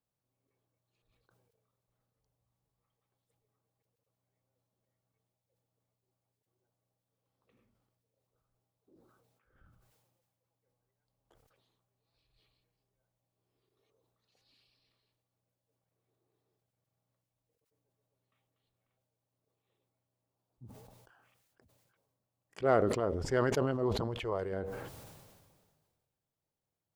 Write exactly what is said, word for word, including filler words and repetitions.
Claro, claro. Sí, a mí también me gusta mucho variar.